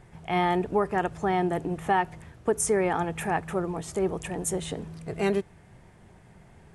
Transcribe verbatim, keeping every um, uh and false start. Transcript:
and work out a plan that, in fact, puts Syria on a track toward a more stable transition. And Andrew